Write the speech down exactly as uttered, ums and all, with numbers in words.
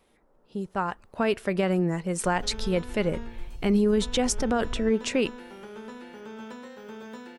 he thought, quite forgetting that his latchkey had fitted, and he was just about to retreat